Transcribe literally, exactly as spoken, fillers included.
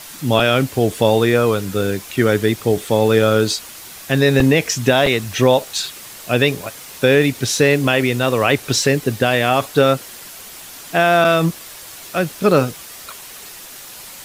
my own portfolio and the Q A V portfolios. And then the next day it dropped, I think, like thirty percent, maybe another eight percent the day after. Um, I've got a